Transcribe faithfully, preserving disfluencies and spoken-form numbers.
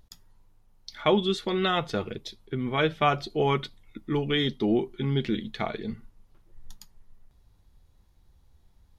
Hauses von Nazareth im Wallfahrtsort Loreto in Mittelitalien.